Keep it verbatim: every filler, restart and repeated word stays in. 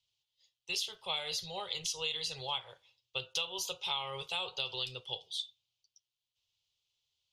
This requires more insulators and wire, but doubles the power without doubling the poles.